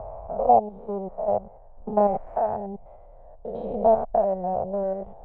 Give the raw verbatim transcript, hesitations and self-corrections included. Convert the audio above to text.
Then he said, "My son, do not utter that word.